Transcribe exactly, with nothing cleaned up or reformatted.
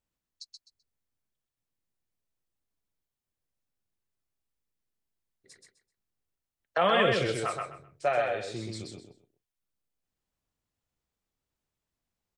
台湾有雪场，在新竹。